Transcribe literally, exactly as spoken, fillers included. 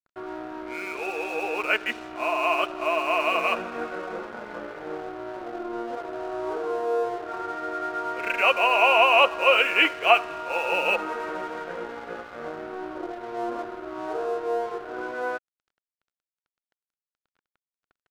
L'ora è fissata. Rabato l'inganno.